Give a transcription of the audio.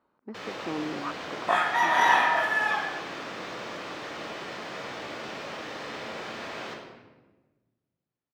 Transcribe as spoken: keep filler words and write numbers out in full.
Mister Chaney watched the clock tick.